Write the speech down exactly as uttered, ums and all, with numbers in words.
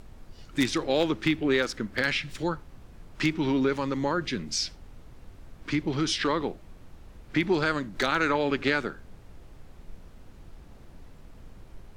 These are all the people he has compassion for. People who live on the margins. People who struggle. People who haven't got it all together.